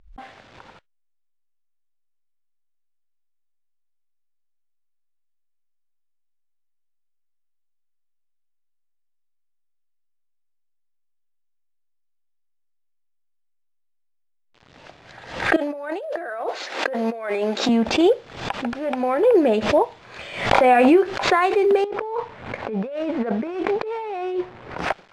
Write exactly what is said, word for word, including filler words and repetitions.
Good morning, girls. Good morning, Cutie. Good morning, Maple. Say, are you excited, Maple? Today's the big day.